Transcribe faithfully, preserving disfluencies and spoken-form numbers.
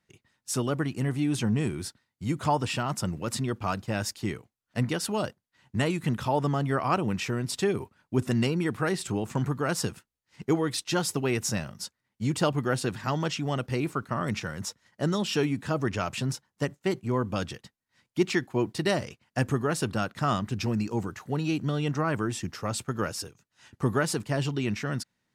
Celebrity interviews or news, you call the shots on what's in your podcast queue. And guess what? Now you can call them on your auto insurance too with the Name Your Price tool from Progressive. It works just the way it sounds. You tell Progressive how much you want to pay for car insurance, and they'll show you coverage options that fit your budget. Get your quote today at Progressive dot com to join the over twenty-eight million drivers who trust Progressive. Progressive Casualty Insurance.